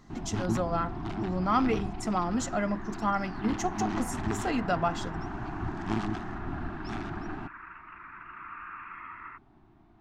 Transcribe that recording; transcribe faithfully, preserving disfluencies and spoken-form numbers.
üç yıl özel olarak bulunan ve eğitim almış arama kurtarma ekibi çok çok kısıtlı sayıda başladı.